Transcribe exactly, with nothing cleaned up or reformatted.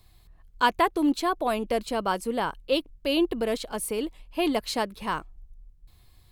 आता तुमच्या पॉइंटरच्या बाजूला एक पेंट ब्रश असेल हे लक्षात घ्या.